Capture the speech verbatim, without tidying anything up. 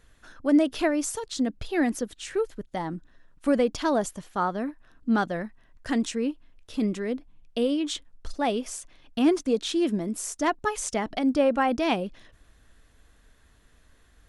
when they carry such an appearance of truth with them, for they tell us the father, mother, country, kindred, age, place, and the achievements step by step and day by day,